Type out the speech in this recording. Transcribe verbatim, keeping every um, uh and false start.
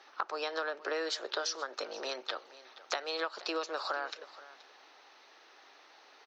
apoyando el empleo y sobre todo su mantenimiento. También el objetivo es mejorar